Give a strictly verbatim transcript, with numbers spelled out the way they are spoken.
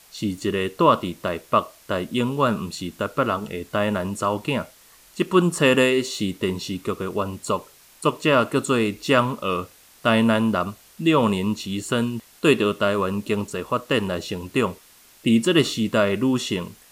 是一个住伫台北，但永远毋是台北人的台南查某囝。这本册呢是电视剧的原作，作者叫做江娥，台南人，六年级生，对着台湾经济发展来成长。伫这个时代的女性，